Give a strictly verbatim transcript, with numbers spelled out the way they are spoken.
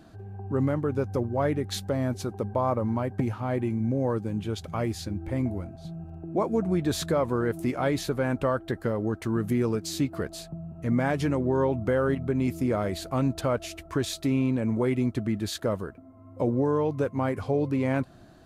Remember that the white expanse at the bottom might be hiding more than just ice and penguins. What would we discover if the ice of Antarctica were to reveal its secrets? Imagine a world buried beneath the ice, untouched, pristine, and waiting to be discovered. A world that might hold the answers